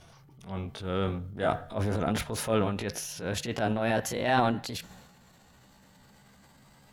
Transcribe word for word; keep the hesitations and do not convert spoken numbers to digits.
Und äh, ja, auf jeden Fall anspruchsvoll. Und jetzt äh, steht da ein neuer C R und ich